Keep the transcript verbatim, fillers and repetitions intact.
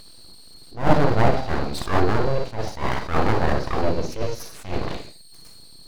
Modern lifetimes are normally cast off from members of the deceased's family.